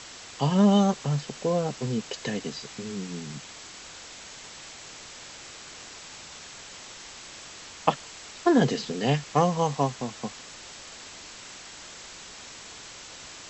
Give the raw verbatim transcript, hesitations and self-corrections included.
ああ、あ、そこは、うん、行きたいです。うん。あ、そうなんですね。はあはあはあはあはあ。